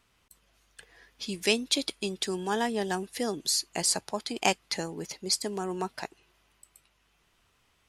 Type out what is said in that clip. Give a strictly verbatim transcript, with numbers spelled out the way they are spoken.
He ventured into Malayalam films as supporting actor with Mister Marumakkan.